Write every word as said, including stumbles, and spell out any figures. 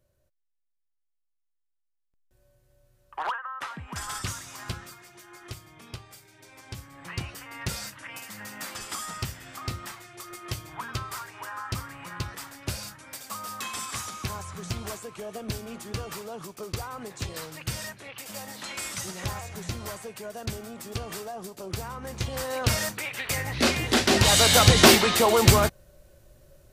She was the girl that made me do the hula hoop around the gym. In high school she was the girl that made me do the hula hoop around the gym. I never thought that she would go and work